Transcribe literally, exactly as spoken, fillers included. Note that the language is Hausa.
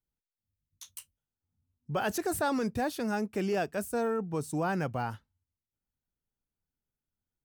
Ba a cika samun tashin hankali a ƙasar Botswana ba.